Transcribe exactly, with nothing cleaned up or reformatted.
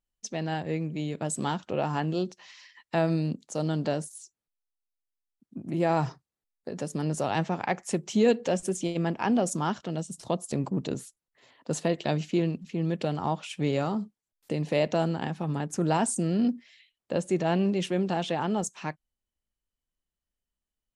wenn er irgendwie was macht oder handelt, ähm, sondern dass, ja, dass man es auch einfach akzeptiert, dass es jemand anders macht und dass es trotzdem gut ist. Das fällt, glaube ich, vielen, vielen Müttern auch schwer, den Vätern einfach mal zu lassen, dass die dann die Schwimmtasche anders packen